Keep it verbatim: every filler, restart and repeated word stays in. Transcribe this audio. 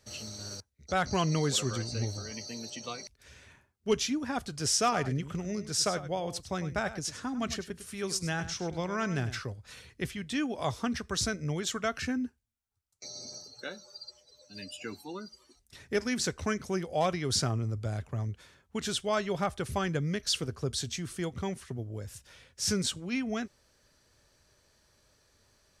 Background noise removal. For anything that you'd like. What you have to decide, and you can only decide while it's playing back, is how much of it feels natural or unnatural. If you do one hundred percent noise reduction... Okay. My name's Joe Fuller. It leaves a crinkly audio sound in the background, which is why you'll have to find a mix for the clips that you feel comfortable with. Since we went...